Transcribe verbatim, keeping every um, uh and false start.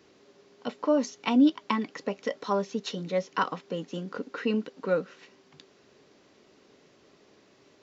Of course, any unexpected policy changes out of Beijing could crimp growth.